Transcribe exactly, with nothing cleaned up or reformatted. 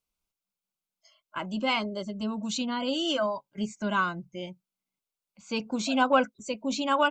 Ma dipende, se devo cucinare io, ristorante. Se cucina, qual- se cucina